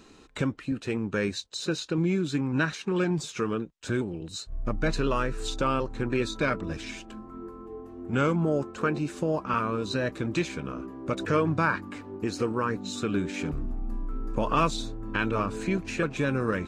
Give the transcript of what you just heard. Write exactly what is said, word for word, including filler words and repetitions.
computing-based system using National Instrument tools, a better lifestyle can be established. No more twenty-four hours air conditioner, but comb back is the right solution. For us, and our future generations.